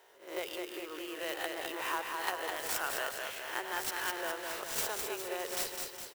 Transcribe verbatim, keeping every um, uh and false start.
that you believe it and that you have evidence of it. And that's kind of something that